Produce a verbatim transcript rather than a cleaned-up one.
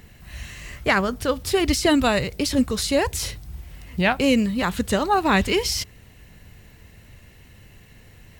Ja, want op twee december is er een concert. Ja. In, ja, vertel maar waar het is.